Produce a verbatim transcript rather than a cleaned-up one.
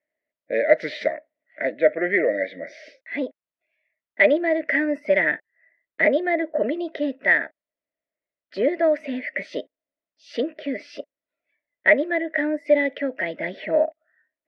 えー、あつしさん。はい、じゃあプロフィールお願いします。はい。アニマルカウンセラー、アニマルコミュニケーター、柔道整復師、鍼灸師、アニマルカウンセラー協会代表、